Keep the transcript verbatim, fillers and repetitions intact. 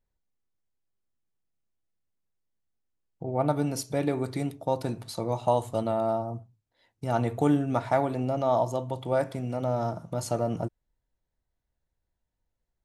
وانا بالنسبه لي الروتين قاتل بصراحه. فانا يعني كل ما احاول ان انا اظبط وقتي ان انا مثلا